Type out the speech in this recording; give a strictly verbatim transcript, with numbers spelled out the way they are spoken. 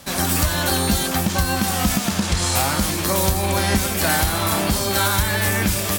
I'm going down the line.